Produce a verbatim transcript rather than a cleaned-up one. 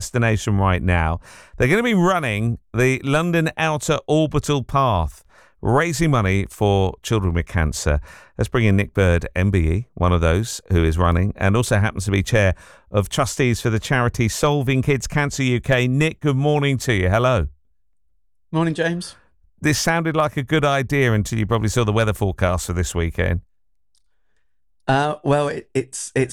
destination right now. They're going to be running the London Outer Orbital Path, raising money for children with cancer. Let's bring in Nick Bird, M B E, one of those who is running, and also happens to be chair of trustees for the charity Solving Kids Cancer U K. Nick, good morning to you. Hello. Morning, James. This sounded like a good idea until you probably saw the weather forecast for this weekend. Uh, well, it, it's it